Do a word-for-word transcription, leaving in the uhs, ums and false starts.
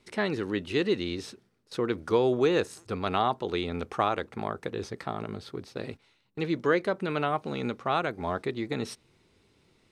these kinds of rigidities sort of go with the monopoly in the product market, as economists would say. And if you break up the monopoly in the product market, you're going to